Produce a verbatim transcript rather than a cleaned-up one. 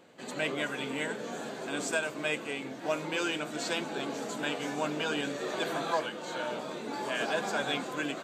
It's making everything here, and instead of making one million of the same things, it's making one million different products. So yeah, that's I think really cool.